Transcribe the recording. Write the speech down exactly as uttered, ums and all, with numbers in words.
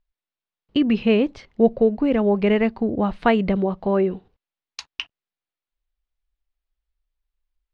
E B H gũkũngũĩra wongerereku wa faida mwaka ũyũ